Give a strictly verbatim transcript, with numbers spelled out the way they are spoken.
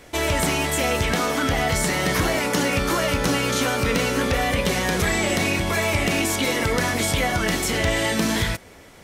Is he taking all the medicine? Quickly, quickly jumping in the bed again. Pretty, pretty skin around your skeleton.